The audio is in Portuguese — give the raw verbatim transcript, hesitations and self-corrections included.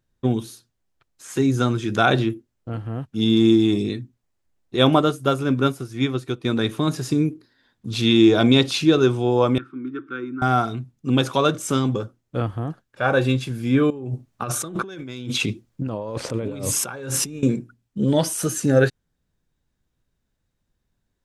uns seis anos de idade Aham. e é uma das, das lembranças vivas que eu tenho da infância, assim, de a minha tia levou a minha família para ir na, numa escola de samba. Aham. Cara, a gente viu a São Clemente, Nossa, um legal. ensaio assim, nossa senhora,